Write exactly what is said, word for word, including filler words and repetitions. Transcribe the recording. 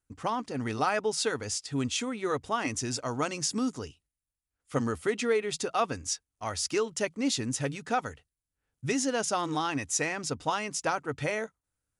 prompt and reliable service to ensure your appliances are running smoothly. From refrigerators to ovens, our skilled technicians have you covered. Visit us online at sams appliance dot repair